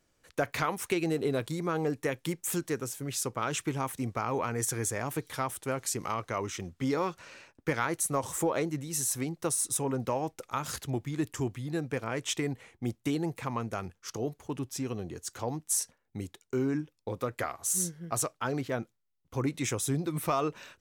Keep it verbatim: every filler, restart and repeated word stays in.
Der Kampf gegen den Energiemangel, der gipfelte, das ist für mich so beispielhaft, im Bau eines Reservekraftwerks im aargauischen Bier. Bereits noch vor Ende dieses Winters sollen dort acht mobile Turbinen bereitstehen. Mit denen kann man dann Strom produzieren und jetzt kommt's, mit Öl oder Gas. Mhm. Also eigentlich ein politischer Sündenfall.